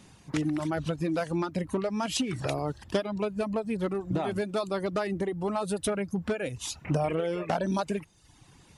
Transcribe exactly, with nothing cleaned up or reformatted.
Não mai plătim dacă matriculăm mașini, dar care am plătit, am plătit. Da. Eventual, dacă dai în tribunal, să-ți o recuperezi. Dar care matric